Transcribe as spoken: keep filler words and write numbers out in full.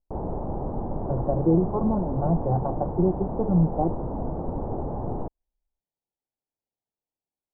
El cervell forma una imatge a partir d'aquestes unitats